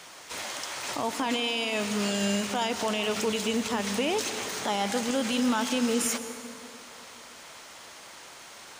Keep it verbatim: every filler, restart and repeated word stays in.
ওখানে প্রায় পনেরো কুড়ি দিন থাকবে, তাই এতগুলো দিন মাকে মিস